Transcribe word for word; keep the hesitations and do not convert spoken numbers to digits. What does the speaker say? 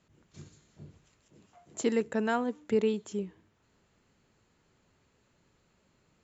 телеканалы перейти